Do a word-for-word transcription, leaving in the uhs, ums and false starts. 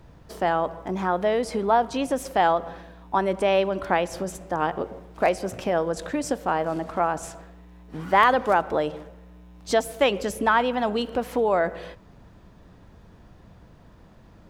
felt and how those who love Jesus felt on the day when Christ was died, Christ was killed, was crucified on the cross that abruptly. Just think, just not even a week before,